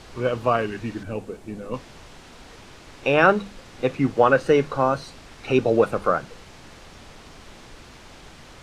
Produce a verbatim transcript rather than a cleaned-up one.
for that vibe if you can help it, you know? And, if you want to save costs, table with a friend.